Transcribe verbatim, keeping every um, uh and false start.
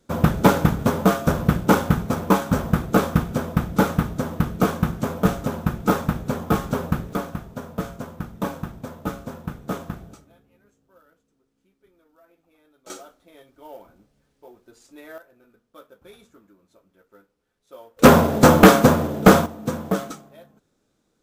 Going, but with the snare and then the, but the bass drum doing something different. So that